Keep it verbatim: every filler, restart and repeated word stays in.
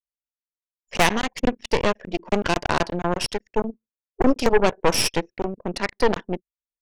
Ferner knüpfte er für die Konrad-Adenauer-Stiftung und die Robert-Bosch-Stiftung Kontakte nach